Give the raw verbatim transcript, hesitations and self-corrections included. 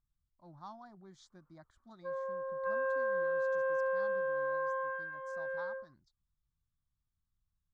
Oh, how I wish that the explanation could come to your ears just as candidly as the thing itself happens.